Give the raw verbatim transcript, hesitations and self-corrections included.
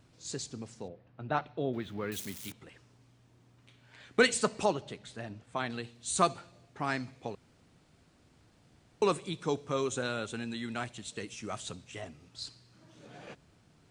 system of thought, and that always worries me deeply. But it's the politics then, finally, subprime politics. Full of eco-posers, and in the United States you have some gems.